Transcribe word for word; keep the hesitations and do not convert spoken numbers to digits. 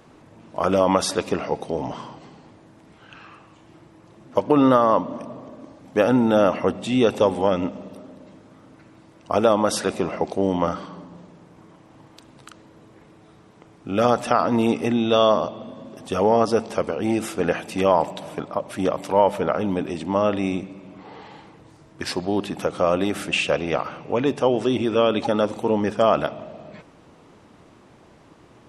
على مسلك الحكومة. فقلنا بأن حجية الظن على مسلك الحكومة لا تعني إلا جواز التبعيض في الاحتياط في أطراف العلم الإجمالي بثبوت تكاليف في الشريعة. ولتوضيح ذلك نذكر مثالا.